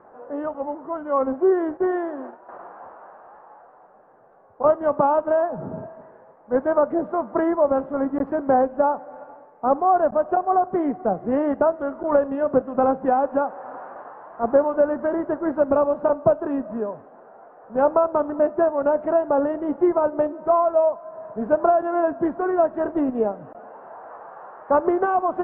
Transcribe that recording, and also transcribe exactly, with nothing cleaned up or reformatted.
E io come un coglione, sì, sì. Poi mio padre vedeva che soffrivo verso le dieci e mezza. Amore, facciamo la pista. Sì, tanto il culo è mio per tutta la spiaggia. Avevo delle ferite qui, sembravo San Patrizio. Mia mamma mi metteva una crema lenitiva al mentolo, mi sembrava di avere il pistolino a Cervinia. Camminavo